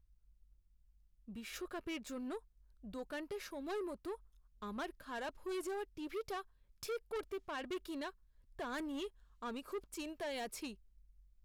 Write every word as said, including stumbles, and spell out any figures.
বিশ্বকাপের জন্য দোকানটা সময়মতো আমার খারাপ হয়ে যাওয়া টিভিটা ঠিক করতে পারবে কিনা তা নিয়ে আমি খুব চিন্তায় আছি।